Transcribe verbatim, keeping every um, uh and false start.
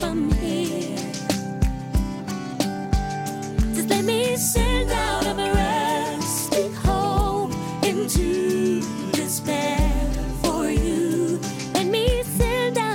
from here. Just let me send out of a rusty hole into despair.